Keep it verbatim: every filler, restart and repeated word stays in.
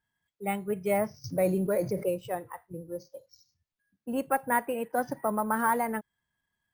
languages, bilingual education, at linguistics. Ilipat natin ito sa pamamahala ng